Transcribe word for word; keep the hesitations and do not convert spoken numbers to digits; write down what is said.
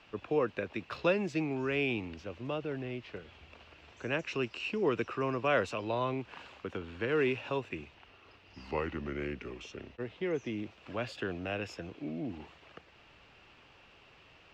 report that the cleansing rains of Mother Nature can actually cure the coronavirus, along with a very healthy vitamin A dosing. We're here at the Western Medicine. Ooh.